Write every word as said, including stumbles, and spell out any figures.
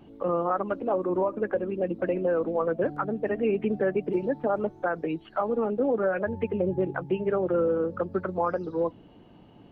ஆரம்பத்தில் அவர் உருவாக்குற கருவியின் அடிப்படையில உருவானது. அதன் பிறகு எயிட்டீன் தேர்ட்டி த்ரீல சார்லஸ் பேபேஜ் அவர் வந்து ஒரு அனலிட்டிக்கல் என்ஜின் அப்படிங்கிற ஒரு கம்ப்யூட்டர் மாடல் உருவாக்கு